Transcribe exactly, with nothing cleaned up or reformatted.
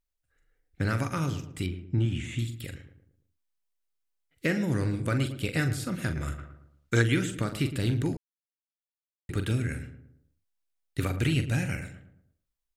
Men han var alltid nyfiken. En morgon var Nicke ensam hemma och höll just på att hitta en bok på dörren. Det var brevbäraren.